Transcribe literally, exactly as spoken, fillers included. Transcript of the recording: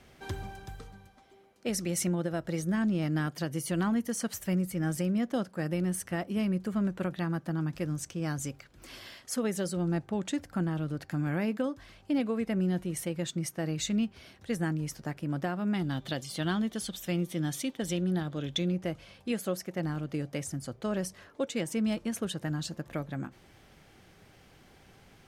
Ес Би Ес им одава признание на традиционалните собственици на земјата, од која денеска ја емитуваме програмата на македонски јазик. Со ова изразуваме почит кон народот Камарегл и неговите минати и сегашни старешини. Признание исто така им одаваме на традиционалните собственици на сите земји на абориджините и островските народи од Теснецот Торес, од чија земја ја слушате нашата програма.